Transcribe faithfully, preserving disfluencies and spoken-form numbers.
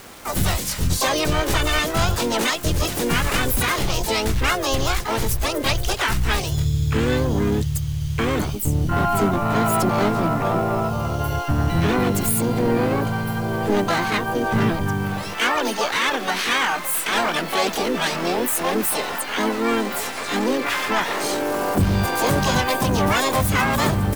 Show your moves on the runway, and you might be picked from Robert on Saturday during Prom Mania or the Spring Break Kickoff Party. I want eyes that see the best in everyone. I want to see the world with a happy heart. I want to get out of the house. I want to break in my new swimsuit. I want a new crush. Didn't get everything you wanted this holiday?